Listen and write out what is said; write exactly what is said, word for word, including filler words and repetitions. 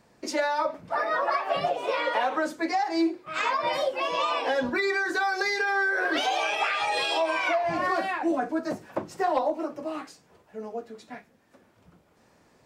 Chow. Abra spaghetti. Abra spaghetti. And readers are leaders. Readers are leaders. Okay, good. Oh, I put this. Stella, open up the box. I don't know what to expect.